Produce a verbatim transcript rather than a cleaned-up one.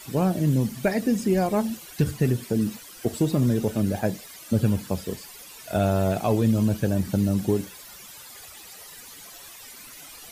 وانه بعد الزياره تختلف، وخصوصا لما يروحون لحد مثل متخصص او انه مثلا خلينا نقول